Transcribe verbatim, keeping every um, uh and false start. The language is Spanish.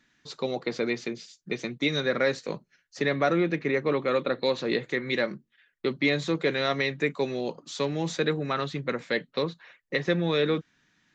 como que se des- desentienden del resto. Sin embargo, yo te quería colocar otra cosa y es que, mira, yo pienso que nuevamente como somos seres humanos imperfectos, este modelo